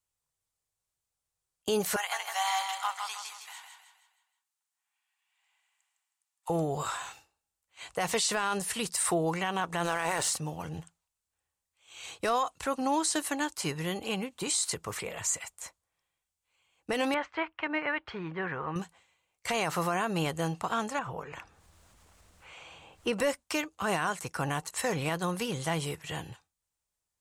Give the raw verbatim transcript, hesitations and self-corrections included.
Inför en värld av liv. Åh, där försvann flyttfåglarna bland några höstmoln. Ja, prognosen för naturen är nu dyster på flera sätt. Men om jag sträcker mig över tid och rum kan jag få vara med den på andra håll. I böcker har jag alltid kunnat följa de vilda djuren.